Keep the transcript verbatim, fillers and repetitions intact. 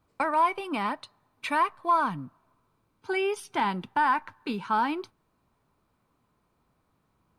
Arriving at track one. Please stand back behind